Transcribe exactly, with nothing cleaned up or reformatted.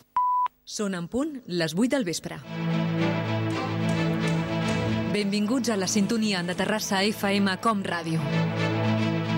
Són en punt les vuit del vespre. Benvinguts a la sintonia de Terrassa F M Com Ràdio.